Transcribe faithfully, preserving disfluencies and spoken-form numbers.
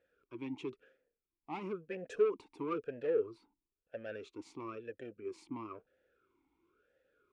I ventured. I have been taught to open doors. I managed a sly, lugubrious smile.